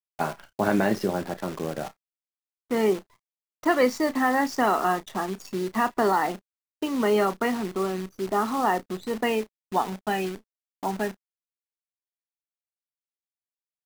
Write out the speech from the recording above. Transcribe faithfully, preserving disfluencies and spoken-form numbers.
啊，我还蛮喜欢他唱歌的。对，特别是他那首呃传奇，他本来并没有被很多人知道，后来不是被王菲王菲